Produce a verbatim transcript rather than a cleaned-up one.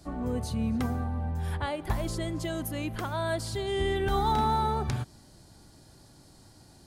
我寂寞，爱太深就最怕失落。